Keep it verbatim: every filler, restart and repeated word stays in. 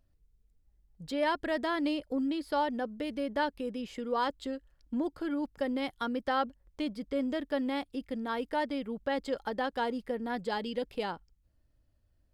जयाप्रदा ने उन्नी सौ नब्बे दे द्हाके दी शुरुआत च मुक्ख रूप कन्नै अमिताभ ते जितेंद्र कन्नै इक नायिका दे रूपै च अदाकारी करना जारी रक्खेआ।